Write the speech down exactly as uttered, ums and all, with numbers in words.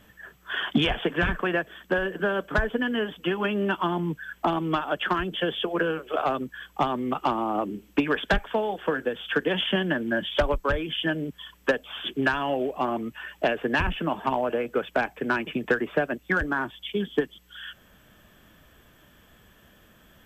Yes, exactly. The the, the president is doing um, um, uh, trying to sort of um, um, um, be respectful for this tradition and this celebration that's now, um, as a national holiday, goes back to nineteen thirty-seven here in Massachusetts.